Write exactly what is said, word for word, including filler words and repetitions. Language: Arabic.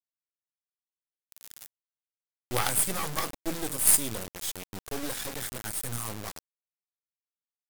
وعارفين عن بعض كل تفصيلة، عشان كل حاجة احنا عارفينها عن بعض.